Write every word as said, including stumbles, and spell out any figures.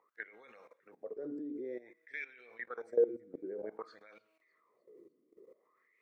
Pero bueno, lo importante que creo yo, a mi parecer, en mi opinión muy personal,